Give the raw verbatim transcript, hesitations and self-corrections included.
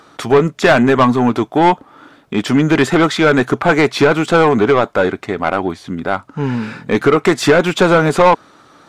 두 번째 안내 방송을 듣고 이 주민들이 새벽 시간에 급하게 지하 주차장으로 내려갔다 이렇게 말하고 있습니다. 음. 예, 그렇게 지하 주차장에서